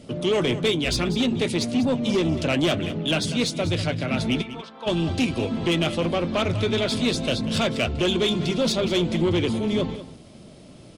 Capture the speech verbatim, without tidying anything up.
Folclore, peñas, ambiente festivo y entrañable. Las fiestas de Jaca las vivimos contigo. Ven a formar parte de las fiestas Jaca del veintidós al veintinueve de junio.